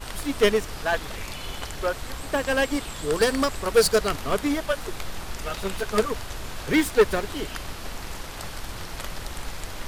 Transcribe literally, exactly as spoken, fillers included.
उसले टेनिस खेलाडीले प्रतियोगिताका लागि पोल्यान्डमा प्रवेश गर्न नदिएपछि प्रशंसकहरू रिसले चर्किए।